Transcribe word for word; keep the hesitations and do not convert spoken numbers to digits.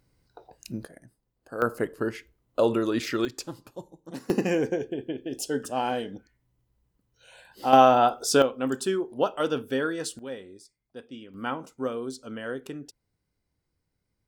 Okay. Perfect for elderly Shirley Temple. It's her time. Uh, so, number two, what are the various ways that the Mount Rose American